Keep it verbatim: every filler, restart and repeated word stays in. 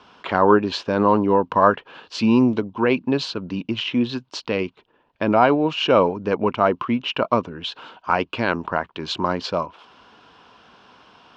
Cowardice then on your part, seeing the greatness of the issues at stake, and I will show that what I preach to others I can practice myself.